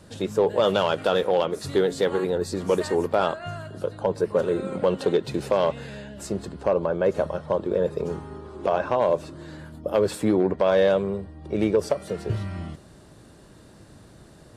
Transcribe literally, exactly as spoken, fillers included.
She thought, well, no, I've done it all, I'm experiencing everything, and this is what it's all about. But consequently, one took it too far. It seems to be part of my makeup. I can't do anything by halves. I was fueled by um, illegal substances.